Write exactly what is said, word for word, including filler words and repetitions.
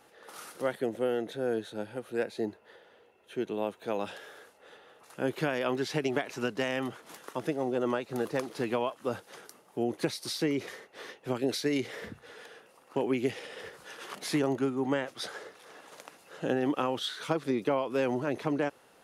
bracken fern too, so hopefully that's in true to life colour. Okay, I'm just heading back to the dam. I think I'm going to make an attempt to go up the wall just to see if I can see what we get, see on Google Maps, and then I'll hopefully go up there and come down.